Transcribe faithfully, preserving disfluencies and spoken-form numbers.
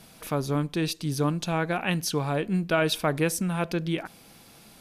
versäumte ich die Sonntage einzuhalten, da ich vergessen hatte, die